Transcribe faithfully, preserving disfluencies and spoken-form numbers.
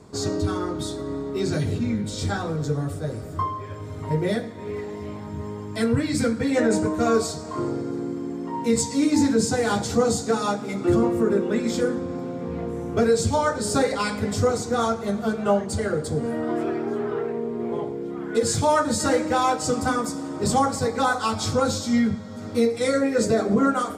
sometimes is a huge challenge of our faith. Amen? And reason being is because it's easy to say I trust God in comfort and leisure, but it's hard to say I can trust God in unknown territory. It's hard to say God sometimes, it's hard to say God, I trust you in areas that we're not